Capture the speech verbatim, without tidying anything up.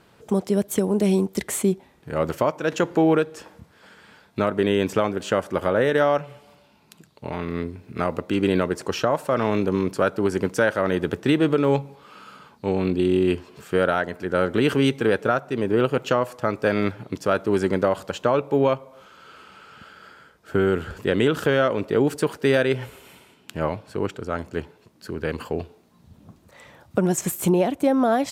die Motivation dahinter gewesen? Ja, der Vater hat schon gebaut. Dann bin ich ins landwirtschaftliche Lehrjahr. Und nebenbei bin ich noch ein bisschen arbeiten. Und im zweitausendzehn habe ich den Betrieb übernommen. Und ich führe eigentlich da gleich weiter wie Tretti mit Milchwirtschaft. Wir haben dann im zweitausendacht einen Stall gebaut für die Milchkühe und die Aufzuchttiere. Ja, so ist das eigentlich zu dem gekommen. Und was fasziniert dich am meisten?